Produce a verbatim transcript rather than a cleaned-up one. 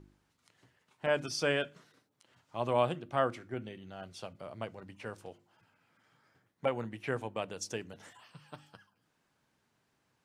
Had to say it. Although I think the Pirates are good in eighty-nine, so I might want to be careful. Might want to be careful about that statement.